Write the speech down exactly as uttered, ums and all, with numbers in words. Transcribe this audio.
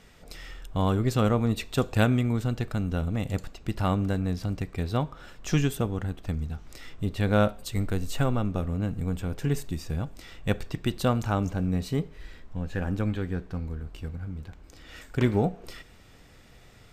어, 여기서 여러분이 직접 대한민국을 선택한 다음에 에프티피 다음 단넷 선택해서 Choose 서버를 해도 됩니다. 이 제가 지금까지 체험한 바로는, 이건 제가 틀릴 수도 있어요. 에프티피 다음 단넷이 어, 제일 안정적이었던 걸로 기억을 합니다. 그리고